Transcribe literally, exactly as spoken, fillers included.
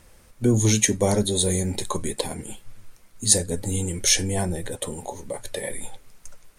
Był w życiu bardzo zajęty kobietami i zagadnieniem przemiany gatunków bakterii.